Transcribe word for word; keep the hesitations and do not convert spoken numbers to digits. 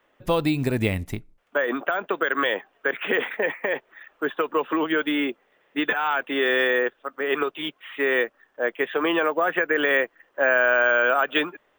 Un po' di ingredienti. Beh, intanto per me, perché questo profluvio di, di dati e, e notizie eh, che somigliano quasi a delle eh, agen-